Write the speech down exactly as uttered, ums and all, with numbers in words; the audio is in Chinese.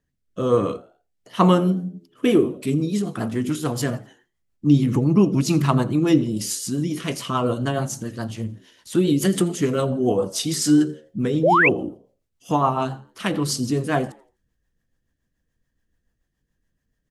呃，他们会有给你一种感觉，就是好像你融入不进他们，因为你实力太差了那样子的感觉。所以在中学呢，我其实没有花太多时间在